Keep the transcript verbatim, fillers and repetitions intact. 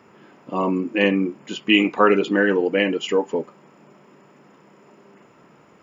um, and just being part of this merry little band of stroke folk.